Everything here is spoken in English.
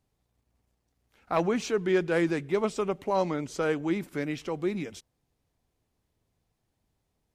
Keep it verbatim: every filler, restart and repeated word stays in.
I wish there'd be a day they'd give us a diploma and say, we finished obedience.